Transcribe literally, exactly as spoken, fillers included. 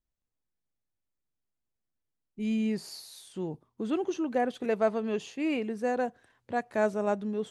Isso. Os únicos lugares que eu levava meus filhos era para casa lá do meu